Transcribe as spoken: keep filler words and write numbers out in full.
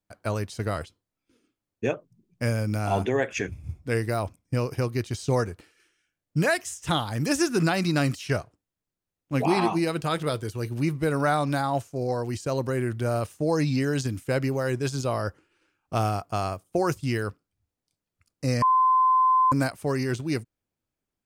L H Cigars. Yep. And uh, I'll direct you. There you go. He'll he'll get you sorted. Next time, this is the ninety-ninth show. Like wow. we we haven't talked about this. Like we've been around now for we celebrated uh, four years in February. This is our uh, uh, fourth year, and in that four years we have